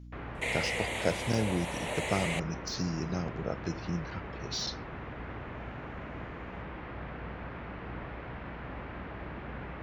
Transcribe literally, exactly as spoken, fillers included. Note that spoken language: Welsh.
Gall bopeth newid i dy fam yn y tŷ nawr a bydd hi'n hapus.